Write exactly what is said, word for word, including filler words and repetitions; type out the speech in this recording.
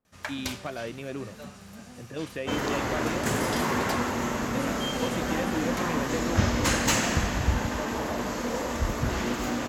y paladín nivel uno. Entonces usted ahí ya igual. O si quiere subir otro nivel de grupo.